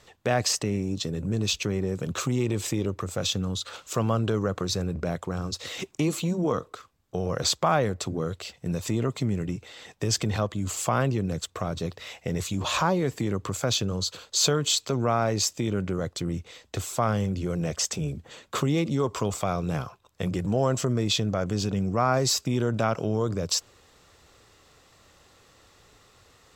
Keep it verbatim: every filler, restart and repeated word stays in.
backstage and administrative and creative theater professionals from underrepresented backgrounds. If you work or aspire to work in the theater community, this can help you find your next project. And if you hire theater professionals, search the Rise Theater Directory to find your next team. Create your profile now and get more information by visiting rise theater dot org. That's